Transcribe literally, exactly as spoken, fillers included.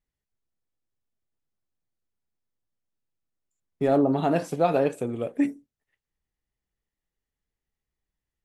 يلا، ما هنخسر، في واحد هيخسر دلوقتي.